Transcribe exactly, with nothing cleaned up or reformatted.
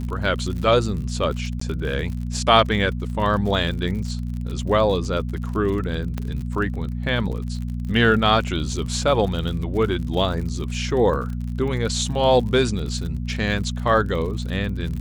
perhaps a dozen such today, stopping at the farm landings as well as at the crude and infrequent hamlets, mere notches of settlement in the wooded lines of shore, doing a small business in chance cargoes and in